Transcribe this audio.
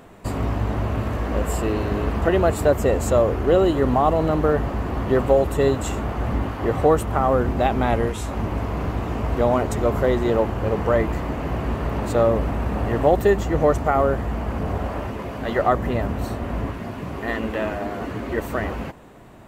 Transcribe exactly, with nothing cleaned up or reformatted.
Let's see, pretty much that's it. So really your model number, your voltage, your horsepower, that matters. You don't want it to go crazy, it'll it'll break. So your voltage, your horsepower, uh, your R P Ms, and uh, your frame.